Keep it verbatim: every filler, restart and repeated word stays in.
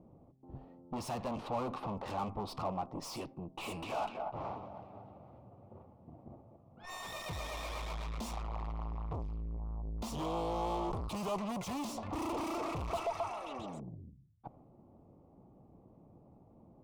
Ihr seid ein Volk von Krampus traumatisierten Kindern. Yo, T W G.